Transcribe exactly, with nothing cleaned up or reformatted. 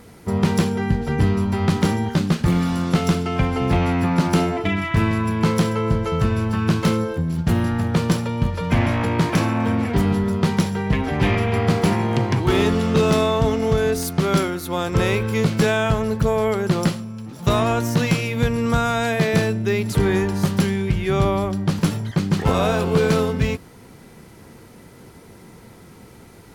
Windblown whispers wind naked down the corridor. Thoughts leaving my head, they twist through your. What will be